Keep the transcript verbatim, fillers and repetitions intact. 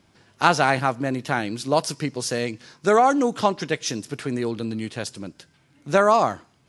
as I have many times, lots of people saying, there are no contradictions between the Old and the New Testament. There are.